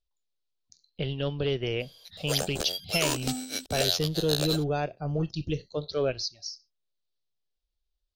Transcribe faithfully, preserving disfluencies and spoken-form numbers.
El nombre de Heinrich Heine para el centro dio lugar a múltiples controversias.